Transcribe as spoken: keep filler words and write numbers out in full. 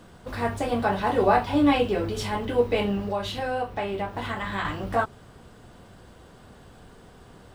ลูกค้าใจเย็นก่อนนะคะหรือว่าถ้ายังไงเดี๋ยวดิฉันดูเป็นวอเชอร์ไปรับประทานอาหารกลาง